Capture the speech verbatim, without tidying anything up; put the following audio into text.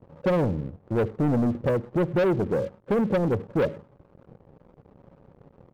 Stones was seen in these parts just days ago. Ten pound of sticks.